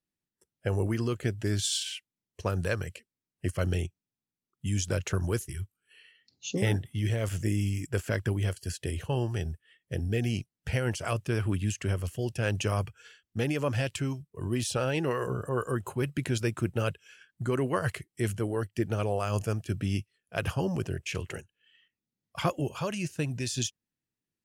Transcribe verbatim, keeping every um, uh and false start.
And when we look at this pandemic, if I may use that term with you, sure. And you have the, the fact that we have to stay home, and, and many parents out there who used to have a full-time job, many of them had to resign or, or, or quit because they could not go to work if the work did not allow them to be at home with their children. How, how do you think this is